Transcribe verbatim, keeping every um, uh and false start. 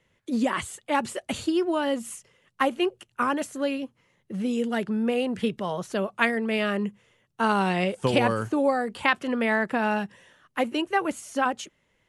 Yes, absolutely. He was, I think, honestly, the like main people. So Iron Man, uh, Thor. Cap- Thor, Captain America. I think that was such